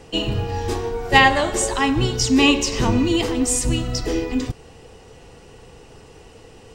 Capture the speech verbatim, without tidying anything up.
Fellows I meet may tell me I'm sweet and